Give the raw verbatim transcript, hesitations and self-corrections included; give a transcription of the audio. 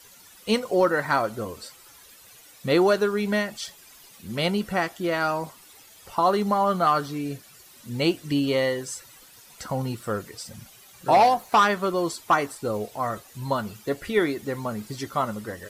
in order how it goes. Mayweather rematch, Manny Pacquiao, Paulie Malignaggi, Nate Diaz, Tony Ferguson. Right. All five of those fights, though, are money. They're period, they're money, because you're Conor McGregor.